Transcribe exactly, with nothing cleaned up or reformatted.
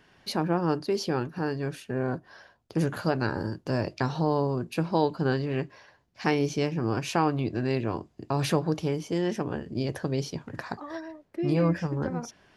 小时候好像最喜欢看的就是就是柯南，对，然后之后可能就是看一些什么少女的那种，然后守护甜心什么也特别喜欢看。哦，你有对，什么？是的，